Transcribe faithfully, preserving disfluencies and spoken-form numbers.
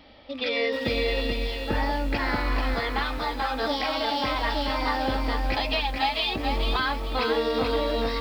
Again, ready? My food.